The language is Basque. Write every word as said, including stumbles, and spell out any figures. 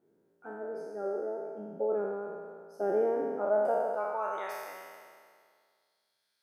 Analisi laburrak, infogramak, sarean arrantzatutako adierazpenak.